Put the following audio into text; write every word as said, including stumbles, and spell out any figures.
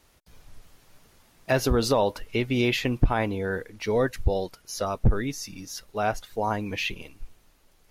As a result, aviation pioneer George Bolt saw Parisi's last flying machine.